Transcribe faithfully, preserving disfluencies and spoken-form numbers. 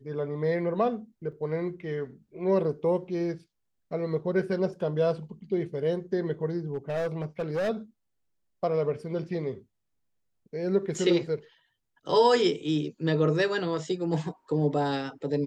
del anime normal. Le ponen que unos retoques, a lo mejor escenas cambiadas un poquito diferente, mejor dibujadas, más calidad para la versión del cine. Es lo que suelen sí. hacer. Oye, y me acordé, bueno, así como, como para pa